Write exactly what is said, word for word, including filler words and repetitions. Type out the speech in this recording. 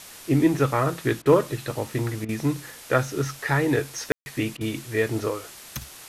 Im Inserat wird deutlich darauf hingewiesen, dass es keine Zweck-W G werden soll.